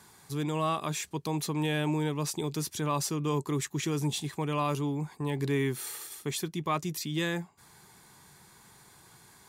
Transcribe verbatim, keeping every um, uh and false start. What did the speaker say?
Zvinula až po tom, co mě můj nevlastní otec přihlásil do kroužku železničních modelářů někdy ve čtvrtý, pátý třídě.